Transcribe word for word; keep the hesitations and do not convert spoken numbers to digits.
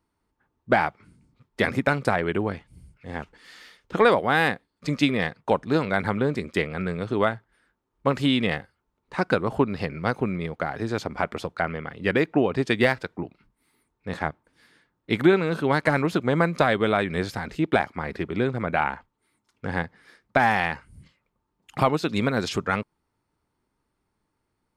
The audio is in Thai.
แบบอย่างที่ตั้งใจไว้ด้วยนะครับเขาก็เลยบอกว่าจริงๆเนี่ยกฎเรื่องของการทำเรื่องเจ๋งๆอันนึงก็คือว่าบางทีเนี่ยถ้าเกิดว่าคุณเห็นว่าคุณมีโอกาสที่จะสัมผัสประสบการณ์ใหม่ๆอย่าได้กลัวที่จะแยกจากกลุ่มนะครับอีกเรื่องนึงก็คือว่าการรู้สึกไม่มั่นใจเวลาอยู่ในสถานที่แปลกใหม่ถือเป็นเรื่องธรรมดานะฮะแต่ความรู้สึกนี้มันอาจจะฉุดรั้ง